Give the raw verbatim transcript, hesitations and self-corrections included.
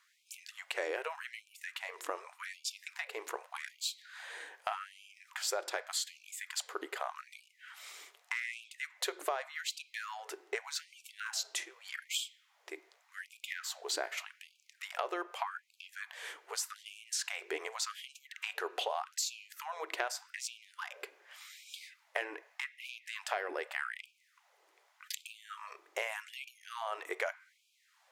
in the U K. I don't remember if they came from Wales. I think they came from Wales. Because um, that type of stone, I think, is pretty common. And it took five years to build. It was only the last two years that, where the castle was actually built. The other part of it was the landscaping. It was a hundred-acre plot. So Thornwood Castle is in a lake. And it ate the entire lake area. Um, and later on, it got